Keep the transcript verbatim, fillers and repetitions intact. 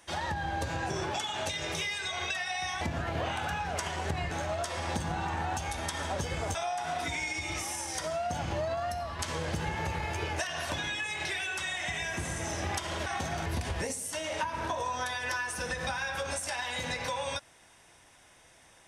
They say I pour and I so they fire from the sky and they go